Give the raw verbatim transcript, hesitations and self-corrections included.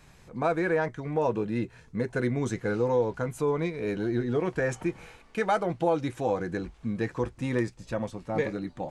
ma avere anche un modo di mettere in musica le loro canzoni e i loro testi che vada un po' al di fuori del, del cortile, diciamo, soltanto dell'hip hop.